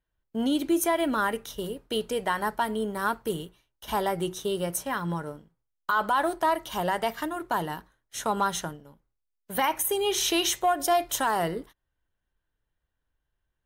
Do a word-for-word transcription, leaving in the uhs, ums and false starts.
নির্বিচারে মার খেয়ে পেটে দানা পানি না পেয়ে খেলা দেখিয়ে গেছে আমরণ। আবারও তার খেলা দেখানোর পালা সমাসন্ন। ভ্যাকসিনের শেষ পর্যায়ের ট্রায়াল